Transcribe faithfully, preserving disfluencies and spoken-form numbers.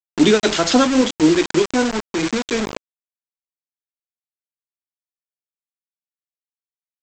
우리가 다 찾아보는 것도 좋은데 그렇게 하는 것도 되게 효율적인 것 같아요.